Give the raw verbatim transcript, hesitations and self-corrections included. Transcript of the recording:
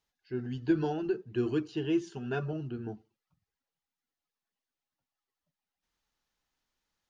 Je lui demande de retirer son amendement.